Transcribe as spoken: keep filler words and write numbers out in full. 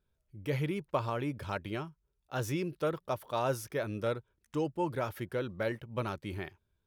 گہری پہاڑی گھاٹیاں، عظیم تر قفقاز کے اندر ٹوپوگرافیکل بیلٹ بناتی ہیں۔